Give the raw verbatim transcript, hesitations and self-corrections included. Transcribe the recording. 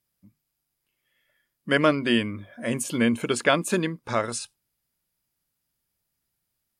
Wenn man den einzelnen für das Ganze nimmt, Pars